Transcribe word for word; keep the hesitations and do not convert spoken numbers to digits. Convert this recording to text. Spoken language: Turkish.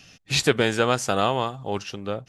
Hiç de benzemez sana ama Orçun da.